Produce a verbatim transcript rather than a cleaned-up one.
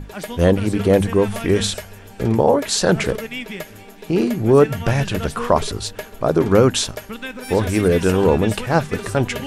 Then he began to grow fierce and more eccentric. He would batter the crosses by the roadside, for he lived in a Roman Catholic country.